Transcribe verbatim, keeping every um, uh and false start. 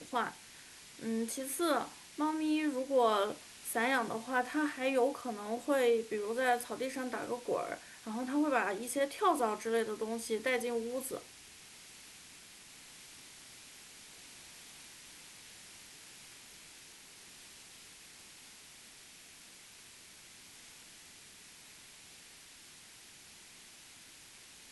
换。嗯，其次，猫咪如果散养的话，它还有可能会，比如在草地上打个滚儿，然后它会把一些跳蚤之类的东西带进屋子。